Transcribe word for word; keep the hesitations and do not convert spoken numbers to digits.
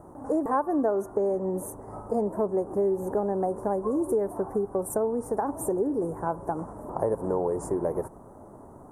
If having those bins in public loos is going to make life easier for people, so we should absolutely have them. I'd have no issue, like if